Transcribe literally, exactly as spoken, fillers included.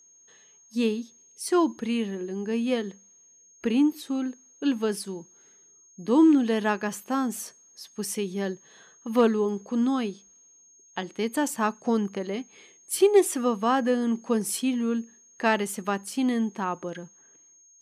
Ei se opriră lângă el. Prințul îl văzu. Domnule Ragastans, spuse el, vă luăm cu noi. Alteța sa, contele, ține să vă vadă în consiliul care se va ține în tabără.